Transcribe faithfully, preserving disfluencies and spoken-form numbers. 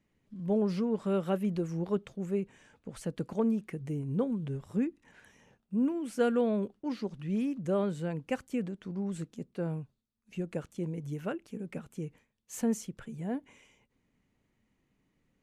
Bonjour, ravi de vous retrouver pour cette chronique des noms de rues. Nous allons aujourd'hui dans un quartier de Toulouse qui est un vieux quartier médiéval, qui est le quartier Saint-Cyprien.